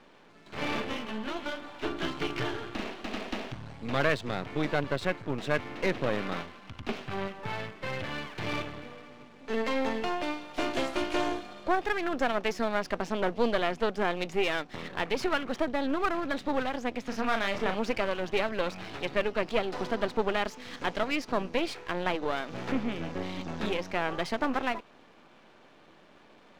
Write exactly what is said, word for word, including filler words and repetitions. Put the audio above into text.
Maresme, vuitanta-set punt set F M. quatre minuts ara mateix són els que passen del punt de les dotze del migdia. Et deixo al costat del número u dels populars d'aquesta setmana, és la música de Los Diablos, i espero que aquí al costat dels populars et trobis com peix en l'aigua. I és que d'això te'n parla...